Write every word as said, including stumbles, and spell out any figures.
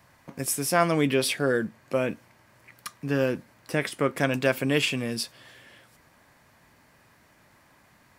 It's the sound that we just heard, but the textbook kind of definition is